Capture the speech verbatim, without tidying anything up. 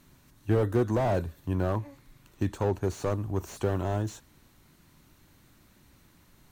"You're a good lad, you know," he told his son with stern eyes.